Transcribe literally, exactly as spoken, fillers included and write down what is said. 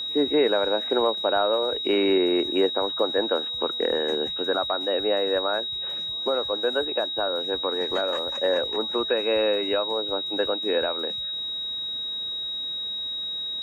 Sí, sí, la verdad es que no hemos parado y, y estamos contentos porque después de la pandemia y demás, bueno, contentos y cansados, ¿eh? Porque claro, eh, un tute que llevamos bastante considerable.